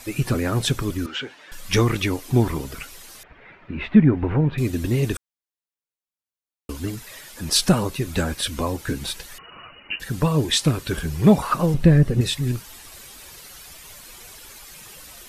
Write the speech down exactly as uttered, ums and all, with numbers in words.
de Italiaanse producer Giorgio Moroder. Die studio bevond zich in de benedenverdieping, een staaltje Duitse bouwkunst. Het gebouw staat er nog altijd en is nu